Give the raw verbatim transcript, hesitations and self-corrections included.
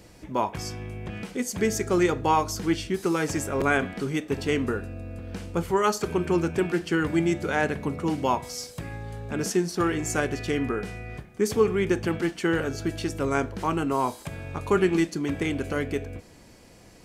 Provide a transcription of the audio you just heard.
box. It's basically a box which utilizes a lamp to heat the chamber. But for us to control the temperature, we need to add a control box and a sensor inside the chamber. This will read the temperature and switches the lamp on and off accordingly to maintain the target